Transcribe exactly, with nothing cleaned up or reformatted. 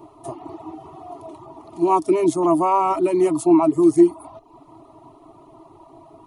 مواطنين شرفاء لن يقفوا مع الحوثي